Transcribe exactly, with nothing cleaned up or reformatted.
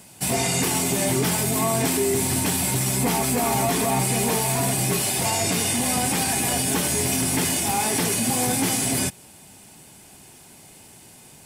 I just wanna